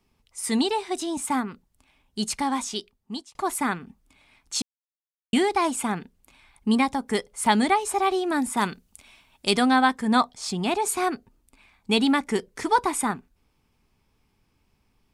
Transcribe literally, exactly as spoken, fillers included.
すみれ夫人さん、市川市みちこさん、雄大さん、港区侍サラリーマンさん、江戸川区のしげるさん、練馬区久保田さん。